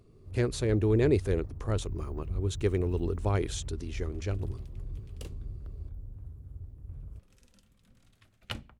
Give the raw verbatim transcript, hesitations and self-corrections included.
Can't say I'm doing anything at the present moment. I was giving a little advice to these young gentlemen.